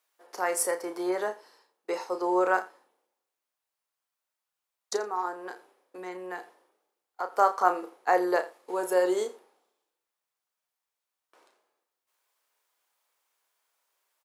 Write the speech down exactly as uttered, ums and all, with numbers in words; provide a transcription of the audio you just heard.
تايستدير بحضور جمع من الطاقم الوزاري